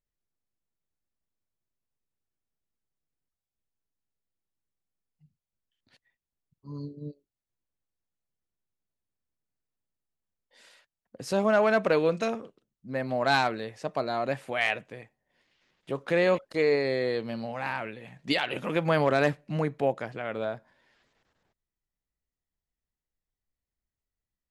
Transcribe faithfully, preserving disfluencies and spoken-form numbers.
Mm, Esa es una buena pregunta, memorable. Esa palabra es fuerte. Yo creo que memorable. Diablo, yo creo que memorable es muy pocas, la verdad.